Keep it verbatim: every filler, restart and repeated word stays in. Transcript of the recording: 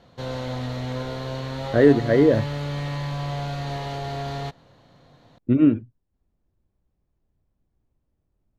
ايوه دي حقيقة. امم.